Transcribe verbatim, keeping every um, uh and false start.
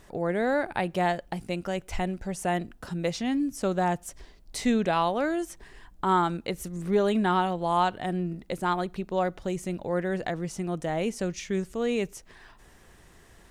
order, I get, I think like ten percent commission. So that's two dollars. Um, it's really not a lot, and it's not like people are placing orders every single day. So truthfully, it's